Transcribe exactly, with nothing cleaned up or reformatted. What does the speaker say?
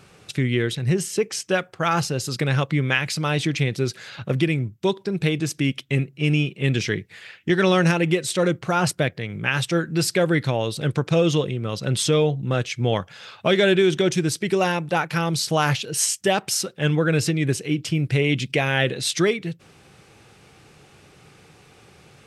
few years, and his six-step process is going to help you maximize your chances of getting booked and paid to speak in any industry. You're going to learn how to get started prospecting, master discovery calls and proposal emails, and so much more. All you got to do is go to the speaker lab dot com slash steps, and we're going to send you this eighteen page guide straight